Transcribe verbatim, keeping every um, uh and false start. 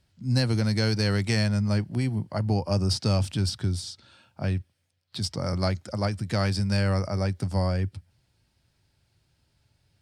never going to go there again. And like we, I bought other stuff just because I just I liked I liked the guys in there. I, I liked the vibe.